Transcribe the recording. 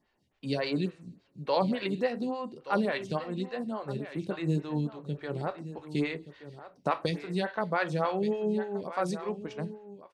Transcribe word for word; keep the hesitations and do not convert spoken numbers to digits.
E aí ele dorme líder do aliás, dorme líder não, né, ele fica líder do do campeonato, porque tá perto de acabar já o a fase de grupos, né.